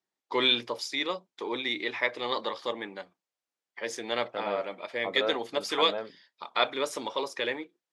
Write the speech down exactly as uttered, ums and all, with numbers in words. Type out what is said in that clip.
كل تفصيلة تقول لي إيه الحاجات اللي أنا أقدر أختار منها، بحيث إن أنا أبقى تمام. أنا أبقى فاهم جدًا، حضرتك وفي في نفس الوقت الحمام ه قبل بس أمّا أخلّص كلامي